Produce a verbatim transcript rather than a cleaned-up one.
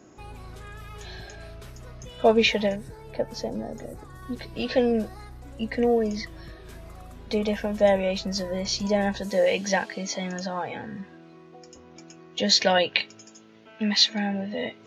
Probably should have kept the same logo. You, you can you can always do different variations of this. You don't have to do it exactly the same as I am. Just like mess around with it.